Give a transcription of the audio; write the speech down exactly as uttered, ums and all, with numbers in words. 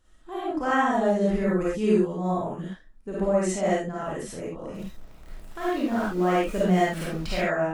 I am glad I live here with you alone. The boy's head nodded sleepily. I do not like the men from Terra